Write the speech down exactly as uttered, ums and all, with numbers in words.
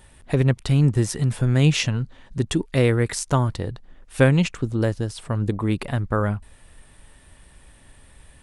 Having obtained this information, the two Eireks started, furnished with letters from the Greek emperor.